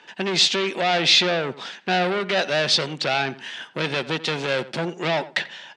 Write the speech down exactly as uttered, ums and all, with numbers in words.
Any Streetwise show. Now, we'll get there sometime with a bit of uh, punk rock